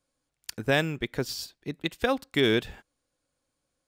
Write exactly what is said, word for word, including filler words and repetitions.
then, because it, it felt good,